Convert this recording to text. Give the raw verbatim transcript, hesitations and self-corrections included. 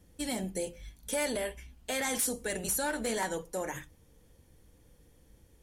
Evidente, Keller era el supervisor de la Dra.